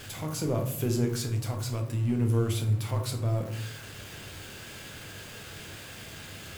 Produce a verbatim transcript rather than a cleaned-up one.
talks about physics, and he talks about the universe, and he talks about